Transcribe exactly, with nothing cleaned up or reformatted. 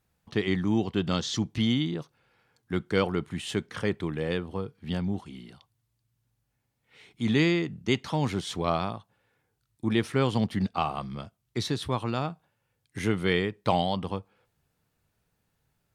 et lourde d'un soupir, le cœur le plus secret aux lèvres vient mourir. Il est d'étranges soirs où les fleurs ont une âme, et ces soirs-là, je vais, tendre,